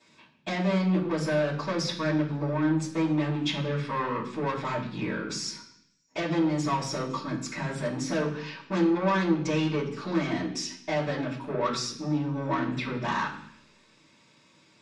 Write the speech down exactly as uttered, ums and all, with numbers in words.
Evan was a close friend of Lauren's. They've known each other for four or five years. Evan is also Clint's cousin. So when Lauren dated Clint, Evan, of course, knew Lauren through that.